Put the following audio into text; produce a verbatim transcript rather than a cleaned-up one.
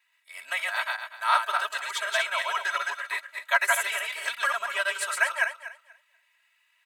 என்னையா நாற்பத்தஞ்சு நிமிஷம் லைனை ஹோல்டுல போட்டுட்டு கடைசியில எனக்கு ஹெல்ப் பண்ண முடியாதுன்னு சொல்றேன்.